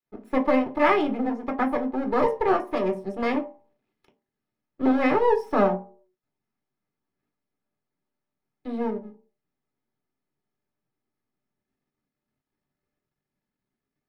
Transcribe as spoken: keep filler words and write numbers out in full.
você foi traído, então você está passando por dois processos, né? Não é um só. Ju.